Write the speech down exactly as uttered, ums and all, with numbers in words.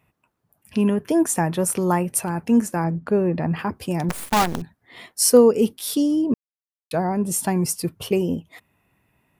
You know, things are just lighter, things that are good and happy and fun. So a key around this time is to play.